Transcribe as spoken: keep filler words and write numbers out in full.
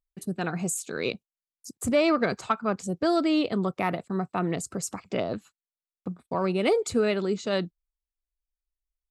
within our history. So today, we're going to talk about disability and look at it from a feminist perspective. But before we get into it, Alicia,